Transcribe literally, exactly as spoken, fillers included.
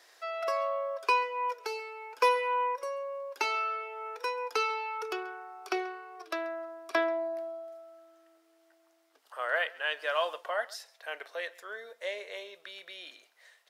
Alright, now I've got all the parts. Time to play it through A A B B.